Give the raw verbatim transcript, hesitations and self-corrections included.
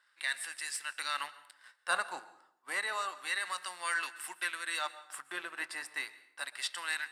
cancel చేసినట్టుగాను, తనకు వేరే వేరే మతం వాళ్ళు ఫుడ్ డెలివరీ ఫుడ్ డెలివరీ చేస్తే తనకి ఇష్టం లేనట్టు